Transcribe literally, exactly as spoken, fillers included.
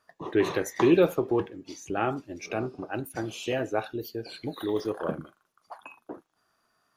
Durch das Bilderverbot im Islam entstanden anfangs sehr sachliche, schmucklose Räume.